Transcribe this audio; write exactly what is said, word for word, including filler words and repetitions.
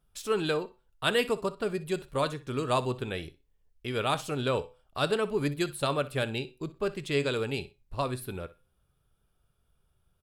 రాష్ట్రంలో అనేక కొత్త విద్యుత్ ప్రాజెక్టులు రాబోతున్నాయి. ఇవి రాష్ట్రంలో అదనపు విద్యుత్ సామర్థ్యాన్ని ఉత్పత్తి చేయగలవని భావిస్తున్నారు.